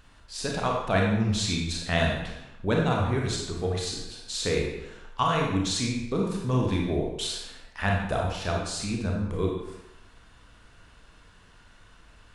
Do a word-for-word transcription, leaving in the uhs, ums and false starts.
Set out thy moon seeds, and, when thou hearest the voices, say, I would see both mouldy warps, and thou shalt see them both.